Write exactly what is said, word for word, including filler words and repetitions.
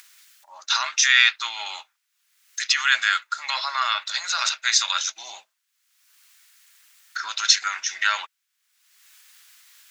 어, 다음 주에 또 뷰티 브랜드 큰 거 하나 또 행사가 잡혀 있어가지고 그것도 지금 준비하고